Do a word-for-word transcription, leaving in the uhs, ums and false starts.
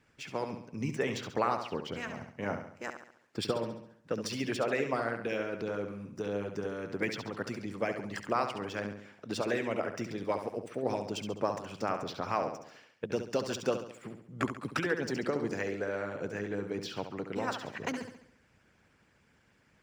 van niet eens geplaatst wordt, zeg ja. maar. Ja. Ja. Dus dan, dan zie je dus alleen maar de, de, de, de, de wetenschappelijke artikelen die voorbij komen die geplaatst worden, zijn dus alleen maar de artikelen waarvan op voorhand dus een bepaald resultaat is gehaald. Dat, dat, is, dat bekleurt natuurlijk ook het hele, het hele wetenschappelijke landschap. Ja, en het,